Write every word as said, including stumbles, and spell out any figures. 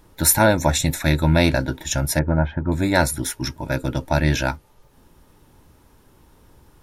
Dostałem właśnie twojego maila dotyczącego naszego wyjazdu służbowego do Paryża.